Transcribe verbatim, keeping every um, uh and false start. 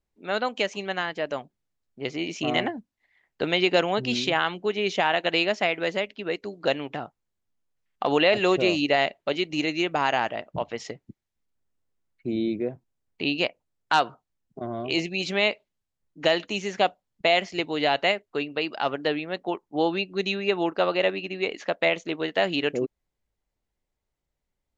मैं बताऊँ क्या सीन बनाना चाहता हूँ। जैसे ये सीन है हाँ। ना, तो मैं ये करूंगा कि हम्म। श्याम को ये इशारा करेगा साइड बाय साइड कि भाई तू गन उठा, और बोलेगा लो ये अच्छा। हीरा है, और ये धीरे धीरे बाहर आ रहा है ऑफिस से। ठीक है। ठीक है। अब हाँ। इस बीच में गलती से इसका पैर स्लिप हो जाता है, कोई भाई अबरदबी में को- वो भी गिरी हुई है, वोडका वगैरह भी गिरी हुई है, इसका पैर स्लिप हो जाता है, हीरो तो छूट।